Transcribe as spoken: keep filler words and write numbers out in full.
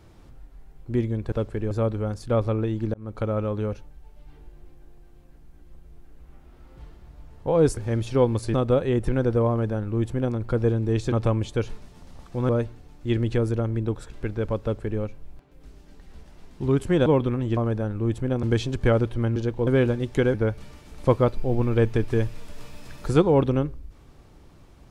Bir gün tedarik veriyor. Tesadüfen silahlarla ilgilenme kararı alıyor. O esnada hemşire olmasıyla da eğitimine de devam eden Ludmila'nın kaderini değiştiren atanmıştır. Ona yirmi iki Haziran bin dokuz yüz kırk bir'de patlak veriyor. Ludmila ordunun devam eden Ludmila'nın beşinci Piyade Tümenecek ona verilen ilk görevde, fakat o bunu reddetti. Kızıl Ordu'nun